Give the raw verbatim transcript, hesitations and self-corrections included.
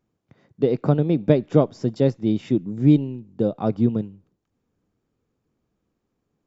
the economic backdrop suggests they should win the argument